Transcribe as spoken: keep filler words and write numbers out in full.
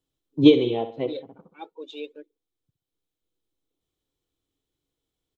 ये नहीं आता है। चलिए, आप पूछिए फिर।